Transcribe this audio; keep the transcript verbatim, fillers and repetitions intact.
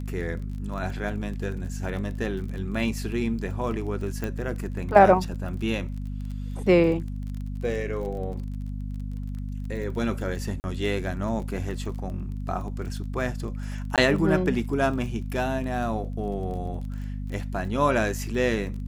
que no es realmente necesariamente el, el mainstream de Hollywood, etcétera, que te engancha claro. también. Sí. Pero eh, bueno, que a veces no llega, ¿no? Que es hecho con bajo presupuesto. ¿Hay alguna uh-huh. película mexicana o, o española, decirle